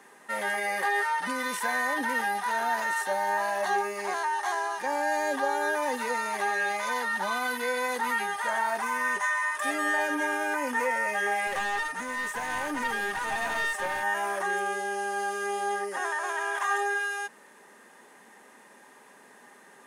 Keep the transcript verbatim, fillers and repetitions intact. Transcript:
बिरसनी बसारे कावाये भोयेरी कारी तिलमये बिरसनी बसारे।